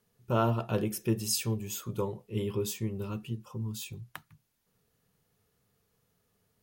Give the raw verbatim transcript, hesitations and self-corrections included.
part à l'expédition du Soudan et y reçut une rapide promotion.